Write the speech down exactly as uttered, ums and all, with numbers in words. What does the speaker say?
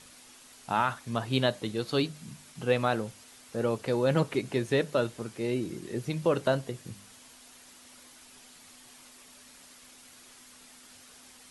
Ah, imagínate, yo soy re malo, pero qué bueno que, que sepas porque es importante.